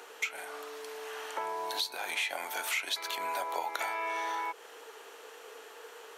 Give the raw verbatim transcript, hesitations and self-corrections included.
Zdaj się we wszystkim na Boga,